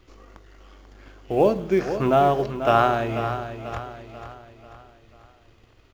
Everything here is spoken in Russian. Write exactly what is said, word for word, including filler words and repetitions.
Отдых на Алтае.